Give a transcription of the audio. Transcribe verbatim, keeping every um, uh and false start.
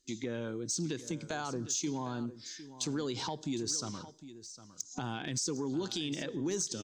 you go, and something to think about and chew on to really help you this summer. Uh, and so we're looking at wisdom